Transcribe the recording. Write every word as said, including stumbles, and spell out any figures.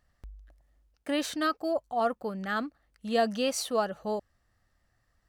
कृष्णको अर्को नाम यज्ञेश्वर हो।